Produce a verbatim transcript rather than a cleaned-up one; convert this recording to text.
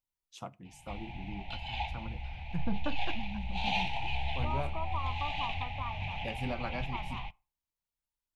ช็อตหรือสตอรี่หรือวิวช่างมันเถอะคนก็ก็พอก็พอเข้าใจแบบแต่คือหลักๆก็คือคิด